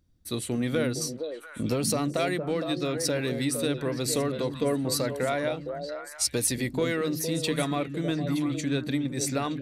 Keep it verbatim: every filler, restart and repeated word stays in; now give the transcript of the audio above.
Sos Univers, ndërsa antari i bordit të kësaj reviste, profesor doktor Musa Kraja, specifikoi rëndësinë që ka marrë ky mendim i qytetërimit islam